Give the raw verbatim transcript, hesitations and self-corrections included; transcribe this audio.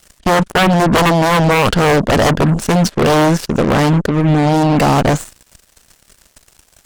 Your friend had been a mere mortal, but had been since raised to the rank of a marine goddess.